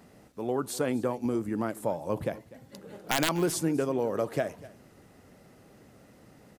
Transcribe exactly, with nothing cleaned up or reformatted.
The Lord's saying, don't move, you might fall. Okay. And I'm listening to the Lord. Okay.